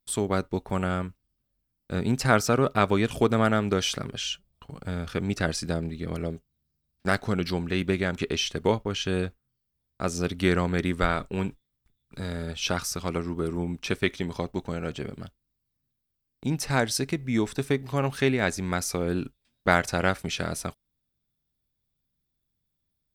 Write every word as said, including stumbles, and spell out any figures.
صحبت بکنم. این ترس رو اوایل خود منم داشتمش، خیلی میترسیدم دیگه، حالا نکنه جمله‌ای بگم که اشتباه باشه از نظر گرامری و اون شخص حالا روبروم چه فکری میخواد بکنه راجع به من. این ترسه که بیفته فکر میکنم خیلی از این مسائل برطرف میشه اصلا.